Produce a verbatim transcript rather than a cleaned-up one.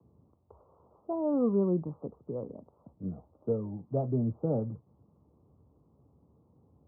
so religious experience. No. So that being said,